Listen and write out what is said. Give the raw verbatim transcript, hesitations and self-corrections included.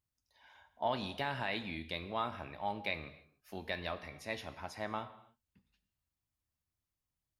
我依家喺愉景灣蘅安徑，附近有停車場泊車嗎